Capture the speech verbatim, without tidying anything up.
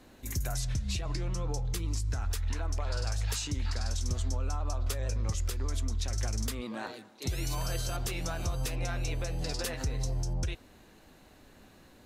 Se abrió nuevo Insta, eran para las chicas. Nos molaba vernos, pero es mucha Carmina. Primo, esa piba no tenía ni veinte brejes.